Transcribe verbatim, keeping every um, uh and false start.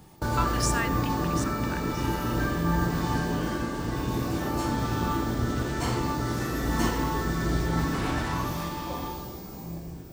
On the side deeply sometimes.